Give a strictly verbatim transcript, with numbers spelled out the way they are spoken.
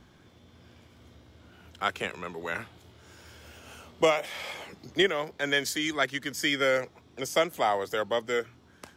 I can't remember where. But, you know, and then see, like you can see the, the sunflowers. They're above the,